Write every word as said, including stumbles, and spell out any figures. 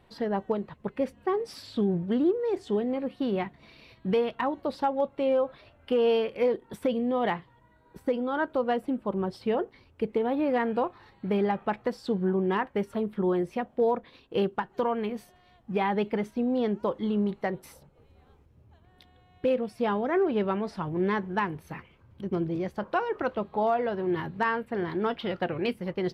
se da cuenta, porque es tan sublime su energía de autosaboteo que eh, se ignora, se ignora toda esa información que te va llegando de la parte sublunar, de esa influencia por eh, patrones ya de crecimiento limitantes. Pero si ahora lo llevamos a una danza, de donde ya está todo el protocolo de una danza en la noche, ya te reuniste, ya tienes